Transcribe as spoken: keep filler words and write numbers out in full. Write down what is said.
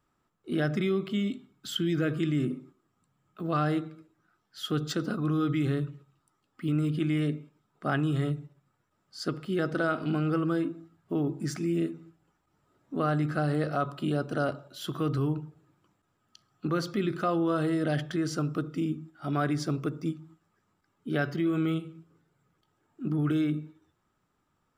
यात्रियों की सुविधा के लिए वहाँ एक स्वच्छता गृह भी है, पीने के लिए पानी है। सबकी यात्रा मंगलमय हो इसलिए वहाँ लिखा है आपकी यात्रा सुखद हो। बस पे लिखा हुआ है राष्ट्रीय संपत्ति हमारी संपत्ति। यात्रियों में बूढ़े,